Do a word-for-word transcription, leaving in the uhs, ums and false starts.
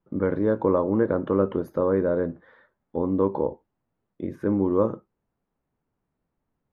Berriako lagunek antolatu eztabaidaren ondoko izenburua